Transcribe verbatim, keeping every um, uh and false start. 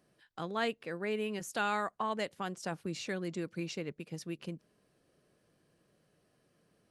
a like, a rating, a star, all that fun stuff. We surely do appreciate it because we can